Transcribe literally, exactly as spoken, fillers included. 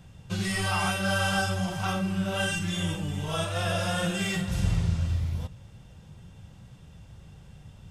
على محمد وآله